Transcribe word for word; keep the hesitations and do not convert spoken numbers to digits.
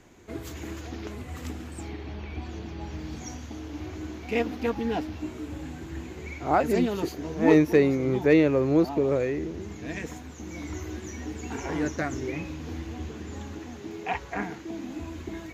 ¿Qué, qué opinas? Ah, enseño los, los músculos. Enseña, enseña los músculos ahí. ¿Ves? Ah, yo también.